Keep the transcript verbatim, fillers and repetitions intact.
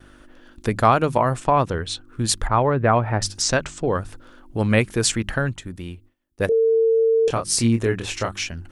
The God of our fathers, whose power thou hast set forth, will make this return to thee, that thou shalt see their destruction.